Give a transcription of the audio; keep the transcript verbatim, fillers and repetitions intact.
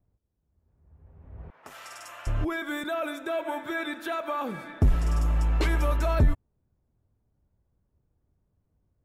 Whipping all this dope up in the chopper. We fuck all you.